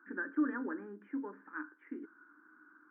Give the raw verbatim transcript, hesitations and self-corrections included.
是的，就连我那去过法去